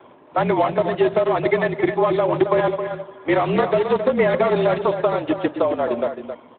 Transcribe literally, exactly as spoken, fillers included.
దాన్ని వంటనే చేశారు, అందుకే నేను క్రిక్ వల్ల ఉండిపోయాను, మీరు అందరూ కలిసి వస్తే మీ వెనకాల నడిచి వస్తానని చెప్పి చెప్తా ఉన్నాడు.